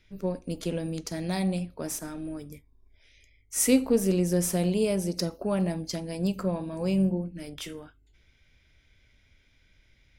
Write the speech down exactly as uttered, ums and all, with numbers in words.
ni kilomita nane kwa saa moja. Siku zilizosalia zitakuwa na mchanganyiko wa mawingu na jua.